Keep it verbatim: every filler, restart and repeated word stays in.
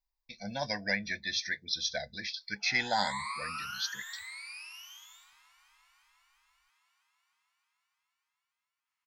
Another ranger district was established, the Chilan Ranger District.